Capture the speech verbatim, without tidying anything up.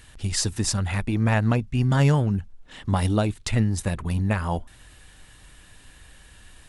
Peace of this unhappy man might be my own. My life tends that way now.